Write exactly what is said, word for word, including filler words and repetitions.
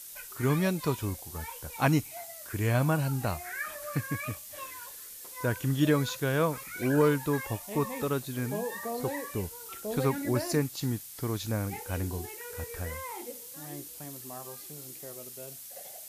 그러면 더 좋을 것 같다. 아니, 그래야만 한다. 자, 김기령 씨가요, 오월도 벚꽃 떨어지는 속도 초속 오 센티미터로 지나가는 것 같아요.